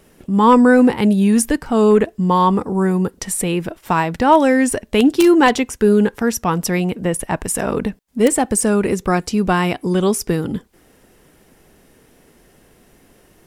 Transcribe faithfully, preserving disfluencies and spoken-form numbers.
Momroom and use the code MOMROOM to save five dollars. Thank you, Magic Spoon, for sponsoring this episode. This episode is brought to you by Little Spoon.